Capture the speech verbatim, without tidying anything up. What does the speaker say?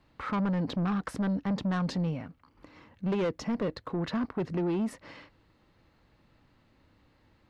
prominent marksman and mountaineer. Leah Tebbett caught up with Louise